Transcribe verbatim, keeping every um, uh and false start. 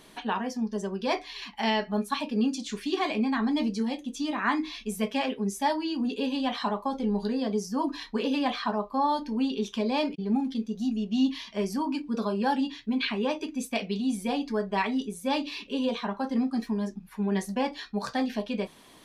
العرايس المتزوجات أه بنصحك ان انت تشوفيها، لاننا عملنا فيديوهات كتير عن الذكاء الانثوي وايه هي الحركات المغريه للزوج، وايه هي الحركات والكلام اللي ممكن تجيبي بيه زوجك وتغيري من حياتك، تستقبليه ازاي، تودعيه ازاي، ايه هي الحركات اللي ممكن في مناسبات مختلفه كده